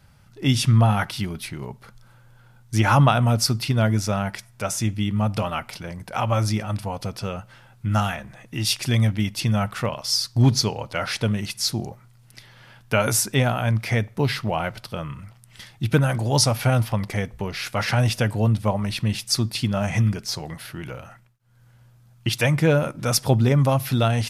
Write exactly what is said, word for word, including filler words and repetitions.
Ich mag YouTube. Sie haben einmal zu Tina gesagt, dass sie wie Madonna klingt, aber sie antwortete, nein, ich klinge wie Tina Cross. Gut so, da stimme ich zu. Da ist eher ein Kate Bush-Vibe drin. Ich bin ein großer Fan von Kate Bush, wahrscheinlich der Grund, warum ich mich zu Tina hingezogen fühle. Ich denke, das Problem war vielleicht,